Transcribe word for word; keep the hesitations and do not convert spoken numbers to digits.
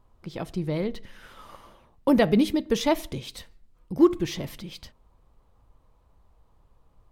auf die Welt. Und da bin ich mit beschäftigt, gut beschäftigt.